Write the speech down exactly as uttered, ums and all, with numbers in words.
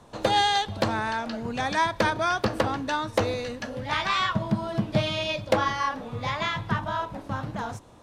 Deux, trois, moulala, pas bon pour femme danser. Moulala, roule, deux, trois, moulala, pas bon pour femme danser.